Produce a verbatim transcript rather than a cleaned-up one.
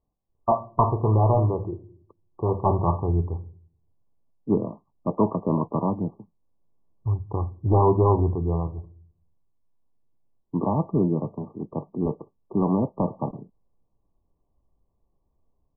pakai kendaraan berarti ke kantor kayak gitu? Ya, atau pakai motor aja sih. Motor jauh-jauh gitu jalannya? Berapa ya jaraknya? Sekitar tiga kilometer kali.